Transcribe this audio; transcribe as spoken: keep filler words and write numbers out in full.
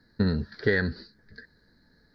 อืมเกม